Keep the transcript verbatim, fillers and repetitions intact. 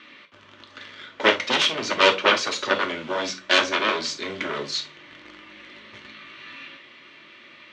Cohabitation is about twice as common in boys as it is in girls.